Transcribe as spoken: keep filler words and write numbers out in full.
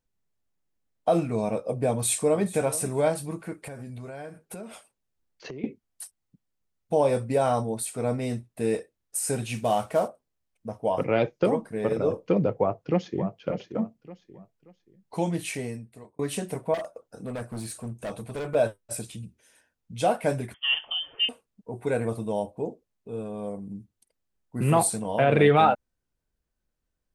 Allora, abbiamo sicuramente Russell Attenzione. Westbrook, Kevin Durant, Sì, poi abbiamo sicuramente Serge Ibaka da quattro, corretto, credo. corretto, da quattro, sì, certo. Come centro, come centro qua non è così scontato, potrebbe esserci già Kendrick oppure è arrivato dopo, ehm, qui forse No, è no, non è arrivato. Kendrick.